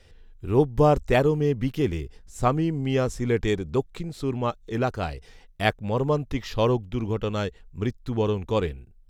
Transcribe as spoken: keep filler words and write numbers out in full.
রোববার তেরো মে বিকেলে শামীম মিয়া সিলেটের দক্ষিণ সুরমা এলাকায় এক মর্মান্তিক সড়ক দুর্ঘটনায় মৃত্যুবরণ করেন